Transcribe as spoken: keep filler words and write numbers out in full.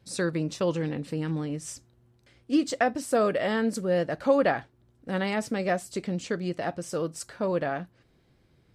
serving children and families. Each episode ends with a coda, and I ask my guests to contribute the episode's coda.